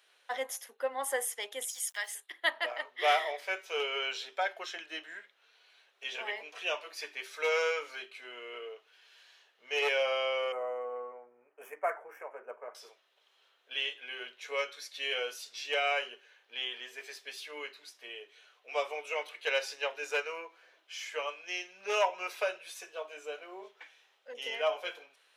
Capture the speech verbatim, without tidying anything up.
Arrête tout, comment ça se fait? Qu'est-ce qui se passe? bah, bah en fait, euh, j'ai pas accroché le début et j'avais ouais. compris un peu que c'était fleuve et que... Mais euh, j'ai pas accroché en fait la première saison. Les, le, tu vois, tout ce qui est euh, C G I, les, les effets spéciaux et tout, c'était... On m'a vendu un truc à la Seigneur des Anneaux. Je suis un énorme fan du Seigneur des Anneaux. Okay. Et là, en fait, on